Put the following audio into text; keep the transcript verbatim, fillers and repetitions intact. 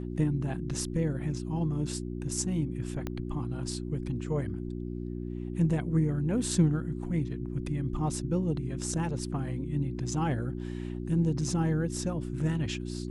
then that despair has almost the same effect upon us with enjoyment, and that we are no sooner acquainted with the impossibility of satisfying any desire than the desire itself vanishes,